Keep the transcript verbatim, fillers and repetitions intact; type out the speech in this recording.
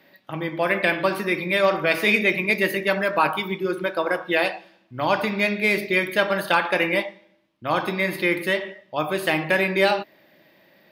हम important temples ही देखेंगे और वैसे ही देखेंगे जैसे कि हमने बाकी वीडियोस में कवर अप किया है। नॉर्थ इंडियन के स्टेट से अपन स्टार्ट करेंगे, नॉर्थ इंडियन स्टेट से, और फिर सेंटर इंडिया,